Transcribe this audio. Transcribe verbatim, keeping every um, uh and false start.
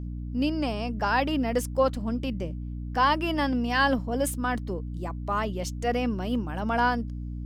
ನಿನ್ನೆ ಗಾಡಿ ನಡಸ್ಕೋತ್ ಹೊಂಟಿದ್ದೆ, ಕಾಗಿ ನನ್ ಮ್ಯಾಲ್ ಹೊಲಸ್ ಮಾಡ್ತು ಯಪ್ಪಾ ಎಷ್ಟರೇ ಮೈ ಮಳಮಳ ಅಂತು.